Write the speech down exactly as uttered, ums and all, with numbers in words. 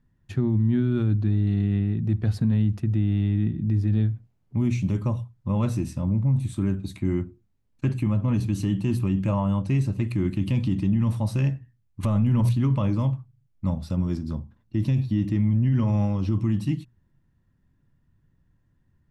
au mieux des, des personnalités des, des élèves. Oui, je suis d'accord. En vrai, c'est c'est un bon point que tu soulèves parce que le fait que maintenant les spécialités soient hyper orientées, ça fait que quelqu'un qui était nul en français, enfin nul en philo par exemple, non, c'est un mauvais exemple. Quelqu'un qui était nul en géopolitique,